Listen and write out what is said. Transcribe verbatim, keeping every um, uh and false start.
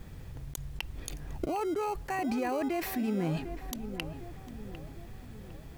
Woɖo kaɖiawo ɖe fli me.